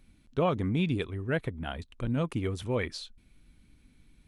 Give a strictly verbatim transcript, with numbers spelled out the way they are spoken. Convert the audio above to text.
Dog immediately recognized Pinocchio's voice.